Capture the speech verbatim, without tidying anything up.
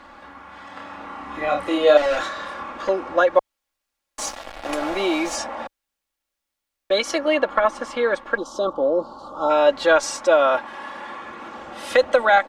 You got the uh, light bars, and then these. Basically, the process here is pretty simple. Uh, just uh, fit the rack